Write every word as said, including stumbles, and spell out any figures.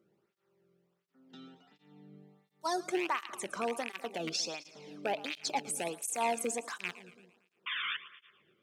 Welcome back to Calder Navigation, where each episode serves as a compass.